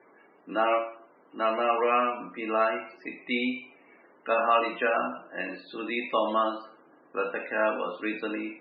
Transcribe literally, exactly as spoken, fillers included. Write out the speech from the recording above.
Narendra Pillai, Siti Kahalija, and Sudhi Thomas Lataka was recently